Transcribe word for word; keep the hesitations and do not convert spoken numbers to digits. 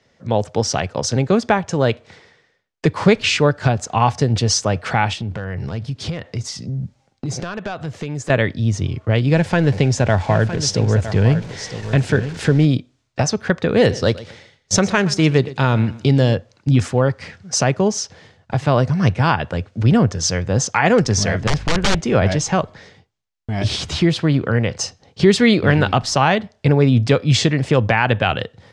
multiple cycles. And it goes back to like the quick shortcuts often just like crash and burn. Like you can't, it's, it's not about the things that are easy, right? You got to find the things that are hard, but still worth doing. And for, for me, that's what crypto is. Like sometimes, David, um, in the euphoric cycles, I felt like, oh my God, like we don't deserve this. I don't deserve right. this. What did I do? Right. I just helped. Right. Here's where you earn it. Here's where you earn mm-hmm. the upside in a way that you don't, you shouldn't feel bad about it.